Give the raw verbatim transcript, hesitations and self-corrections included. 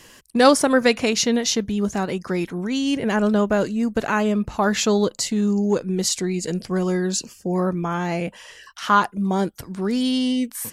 No summer vacation should be without a great read, and I don't know about you, but I am partial to mysteries and thrillers for my hot month reads.